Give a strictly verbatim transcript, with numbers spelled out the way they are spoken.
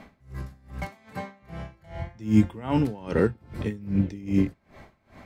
The groundwater in the